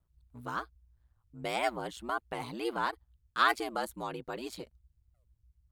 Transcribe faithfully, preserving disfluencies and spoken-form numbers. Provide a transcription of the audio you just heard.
વાહ! બે વર્ષમાં પહેલીવાર આજે બસ મોડી પડી છે.